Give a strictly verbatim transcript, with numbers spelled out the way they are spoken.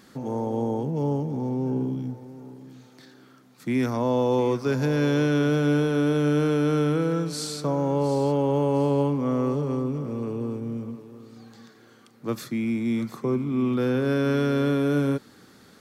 في هذه الساعة وفي كل